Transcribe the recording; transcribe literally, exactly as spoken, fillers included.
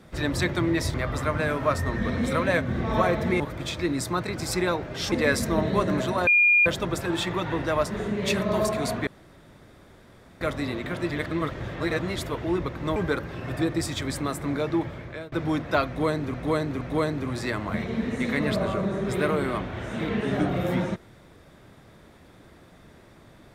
Все, кто меня сегодня, я поздравляю вас с Новым годом. Поздравляю White Media впечатлений. Смотрите сериал Шутя с Новым годом. Желаю, чтобы следующий год был для вас чертовски успешным. Каждый день, и каждый день количество улыбок, но Роберт в две тысячи восемнадцатом году это будет так, гоин, гоин, гоин, друзья мои. И, конечно же, здоровья вам и любви.